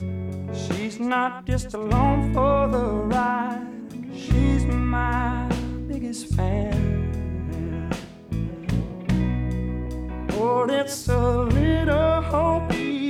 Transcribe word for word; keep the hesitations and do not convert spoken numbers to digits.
She's not just along for the ride, she's my biggest fan. Oh, it's a little hope